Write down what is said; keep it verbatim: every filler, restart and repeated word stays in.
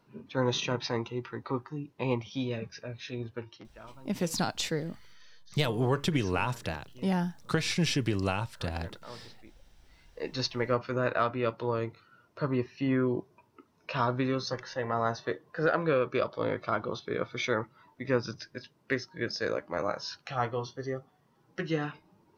Turn the stripes on K pretty quickly, and he actually has been kicked out. If it's not true. Yeah, well, we're to be laughed at. Yeah. Christians should be laughed at. I'll just, be, just to make up for that, I'll be uploading probably a few C O D videos, like say my last video, because I'm going to be uploading a C O D Ghost video for sure, because it's it's basically going to say like my last C O D Ghost video. But yeah,